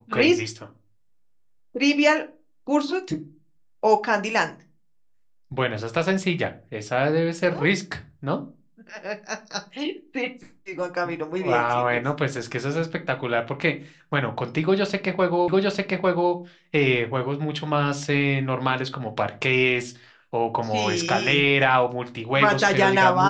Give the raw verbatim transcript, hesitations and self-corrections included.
Ok, Risk, listo. Trivial Pursuit o Candyland. Bueno, esa está sencilla. Esa debe ser ¿Mm? Risk, ¿no? Sí, sí, Juan Camilo, muy bien, Ah, sí, bueno, Risk. pues es que eso es espectacular porque, bueno, contigo yo sé que juego, contigo yo sé que juego eh, juegos mucho más eh, normales como parqués o como Sí, escalera o multijuegos, pero batalla digamos,